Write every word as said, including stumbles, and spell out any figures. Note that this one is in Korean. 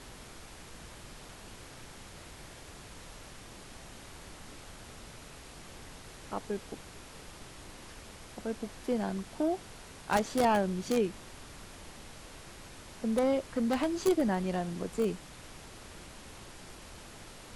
밥을 볶, 밥을 볶진 않고, 아시아 음식. 근데, 근데 한식은 아니라는 거지?